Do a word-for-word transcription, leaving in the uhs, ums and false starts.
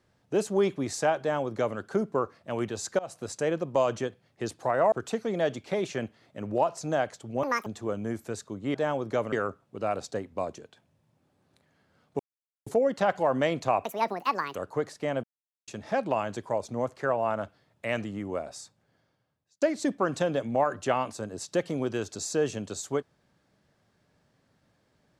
This week, we sat down with Governor Cooper and we discussed the state of the budget, his priorities, particularly in education, and what's next into a new fiscal year. Down with Governor without a state budget. Before we tackle our main topic, we open with headlines. Our quick scan of headlines across North Carolina and the U S State Superintendent Mark Johnson is sticking with his decision to switch